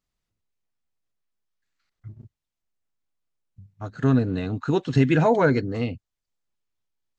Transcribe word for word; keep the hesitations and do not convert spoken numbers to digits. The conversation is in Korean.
아, 그러겠네. 그럼 그것도 대비를 하고 가야겠네.